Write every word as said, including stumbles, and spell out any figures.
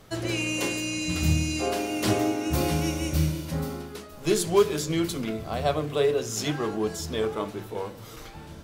This wood is new to me. I haven't played a zebra wood snare drum before.